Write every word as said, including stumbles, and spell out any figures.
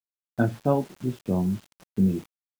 I felt the storms beneath.